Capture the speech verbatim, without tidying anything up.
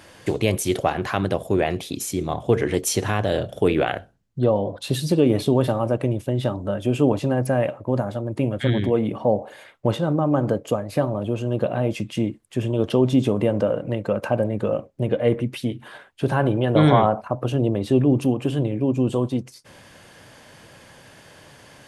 酒店集团他们的会员体系吗？或者是其他的会员？有，其实这个也是我想要再跟你分享的，就是我现在在 Agoda 上面订了这么多嗯以后，我现在慢慢的转向了，就是那个 I H G，就是那个洲际酒店的那个它的那个那个 A P P，就它里面的话，嗯它不是你每次入住，就是你入住洲际